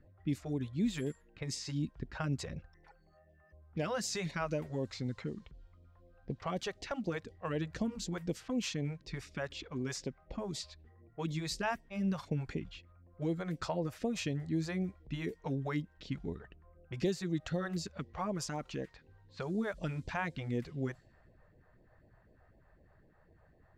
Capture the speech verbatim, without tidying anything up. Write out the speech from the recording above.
before the user can see the content. Now let's see how that works in the code. The project template already comes with the function to fetch a list of posts. We'll use that in the homepage. We're going to call the function using the await keyword because it returns a promise object, so we're unpacking it with